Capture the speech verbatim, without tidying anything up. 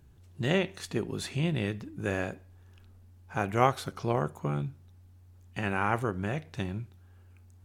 Next, it was hinted that hydroxychloroquine and ivermectin